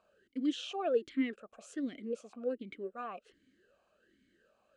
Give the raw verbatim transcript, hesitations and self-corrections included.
It was surely time for Priscilla and Missus Morgan to arrive.